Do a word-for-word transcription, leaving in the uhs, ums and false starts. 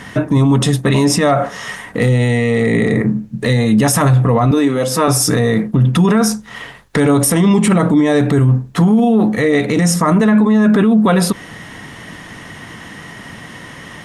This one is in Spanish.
He tenido mucha experiencia, eh, eh, ya sabes, probando diversas eh, culturas, pero extraño mucho la comida de Perú. ¿Tú eh, eres fan de la comida de Perú? ¿Cuál es